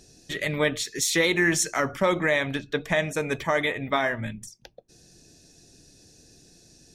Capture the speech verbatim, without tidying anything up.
in which shaders are programmed depends on the target environment.